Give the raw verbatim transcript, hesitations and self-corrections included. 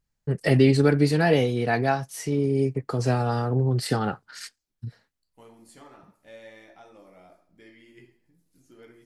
E devi supervisionare i ragazzi, che cosa, come funziona? Come funziona? Eh, allora, devi supervisare.